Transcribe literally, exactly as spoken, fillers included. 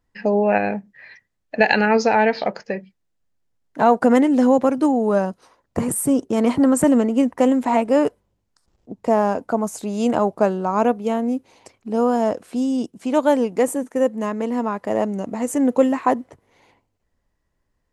هو لا، انا عاوزة اعرف اكتر. او كمان اللي هو برضو آه، تحسي يعني احنا مثلا لما نيجي نتكلم في حاجة ك... كمصريين او كالعرب يعني، اللي هو في في لغة للجسد كده بنعملها مع كلامنا، بحس ان كل حد